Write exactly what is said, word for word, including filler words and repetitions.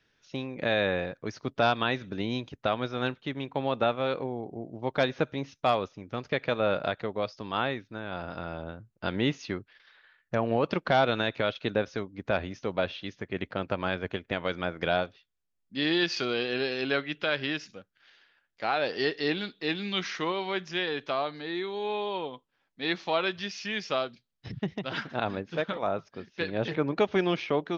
Sim, é, eu escutar mais Blink e tal, mas eu lembro que me incomodava o, o- o vocalista principal, assim, tanto que aquela, a que eu gosto mais, né, a, a, a Miss You, é um outro cara, né, que eu acho que ele deve ser o guitarrista ou baixista, que ele canta mais, aquele que tem a voz mais grave. Isso, ele, ele é o guitarrista. Cara, e- ele, ele no show, eu vou dizer, ele tava meio, meio fora de si, sabe? Ah, mas isso é clássico, assim, acho que eu nunca fui num show que